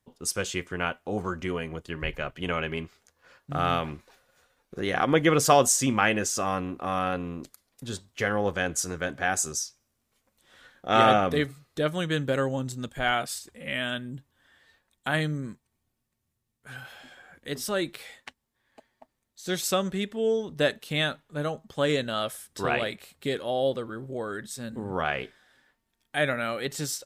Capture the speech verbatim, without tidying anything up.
especially if you're not overdoing with your makeup. You know what I mean? Mm. Um, yeah, I'm gonna give it a solid C minus on on just general events and event passes. Yeah, um, they've definitely been better ones in the past, and I'm. It's like there's some people that can't, they don't play enough to right. like get all the rewards, and right. I don't know. It's just